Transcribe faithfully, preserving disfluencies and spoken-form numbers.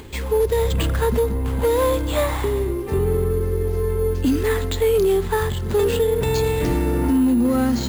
Łódeczka dopłynie, inaczej nie warto żyć. Mgła